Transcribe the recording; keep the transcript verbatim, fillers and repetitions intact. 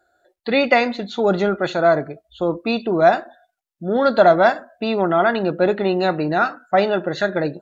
three times its original pressure ஆ இருக்கு. So P two மூணு தடவை P one ஆல நீங்க பெருக்குனீங்க அப்படினா final pressure கிடைக்கும்.